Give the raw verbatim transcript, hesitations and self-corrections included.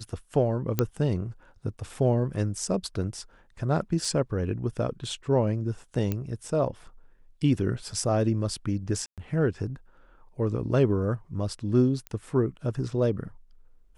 is the form of a thing, that the form and substance cannot be separated without destroying the thing itself. Either society must be disinherited, or the laborer must lose the fruit of his labor.